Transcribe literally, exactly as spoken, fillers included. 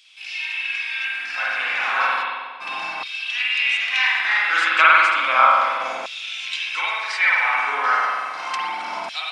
There's a dynasty now.